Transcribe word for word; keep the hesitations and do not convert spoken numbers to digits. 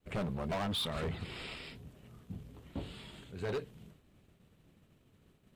Kind of money. Oh, I'm sorry. Is that it?